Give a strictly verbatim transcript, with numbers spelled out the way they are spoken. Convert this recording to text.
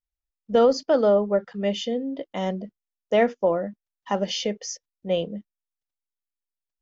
Those below were commissioned and, therefore, have a ship's name.